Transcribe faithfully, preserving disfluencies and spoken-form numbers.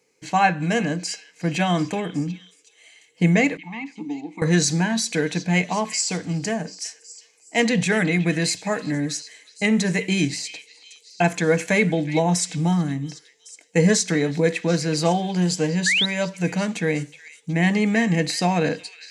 five minutes for John Thornton, he made it possible for his master to pay off certain debts and to journey with his partners into the East after a fabled lost mine, the history of which was as old as the history of the country. Many men had sought it,